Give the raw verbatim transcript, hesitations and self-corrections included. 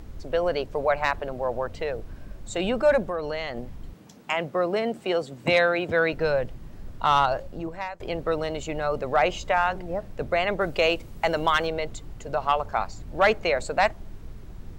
responsibility for what happened in World War Two. So you go to Berlin, and Berlin feels very, very good. Uh, you have in Berlin, as you know, the Reichstag, yep. the Brandenburg Gate, and the monument to the Holocaust, right there. So that